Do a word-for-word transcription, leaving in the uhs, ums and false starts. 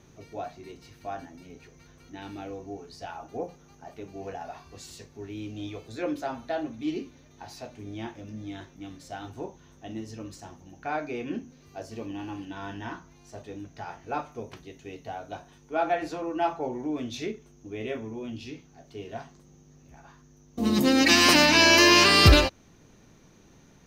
okukwatira ekifaananyi ekyo n'amaloboozi ago ate gw'olaba ku sikuriini yo ku zero musanvu ttaano bbiri asatu nnya emu nnya nnya musanvu ne zero musanvu mukaaga emu zero munaana munaana asatu emu ttaano laptop gye twetaaga. Twagaliza olunaku olulungi mubeere bulungi ate era